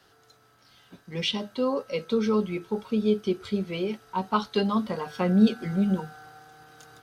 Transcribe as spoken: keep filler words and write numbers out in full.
Le château est aujourd'hui propriété privée appartenant à la famille Luneau.